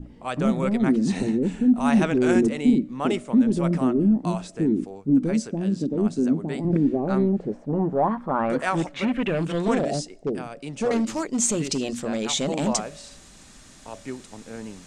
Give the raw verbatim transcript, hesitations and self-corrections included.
I don't work at Macca's. I haven't earned any money from them, so I can't ask them for the payslip, as nice as that would be. Um, but our, but the point of this uh, intro for important safety information and our lives are built on earning